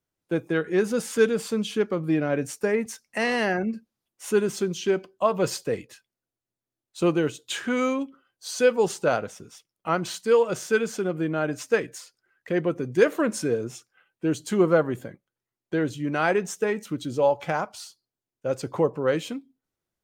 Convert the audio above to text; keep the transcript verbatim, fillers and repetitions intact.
that there is a citizenship of the United States and citizenship of a state. So there's two civil statuses. I'm still a citizen of the United States. Okay, but the difference is there's two of everything. There's United States, which is all caps. That's a corporation.